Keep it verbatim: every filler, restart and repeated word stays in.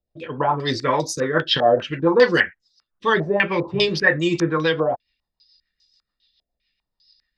around the results they are charged with delivering. For example, teams that need to deliver